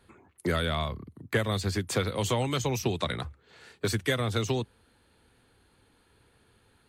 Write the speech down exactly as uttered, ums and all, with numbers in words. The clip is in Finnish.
Ja, ja kerran se sitten, se, se on myös ollut suutarina. Ja sitten kerran sen suut...